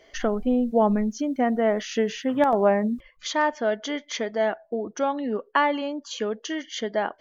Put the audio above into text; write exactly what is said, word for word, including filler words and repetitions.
收听我们今天的时事要闻。沙特支持的武装与阿联酋支持的